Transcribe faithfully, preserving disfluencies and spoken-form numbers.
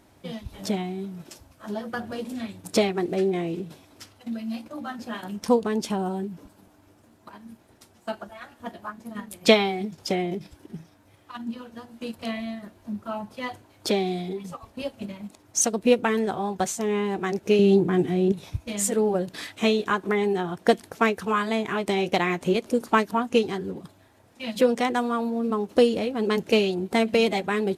Chà lấy bạn bay thế này chè bạn bay này mình ngay thu ban tròn thu ban tròn chè chè ăn vô đơn pika con chết chè sau khi ban là bà sa ban kinh ban ấy rồi hay ăn ban kịch khoai khoa lên ai tại cả thiết cứ khoai khoa kinh ăn luôn chung cái đông mong muốn mong pi ấy ban ban kinh tai pe đại ban mà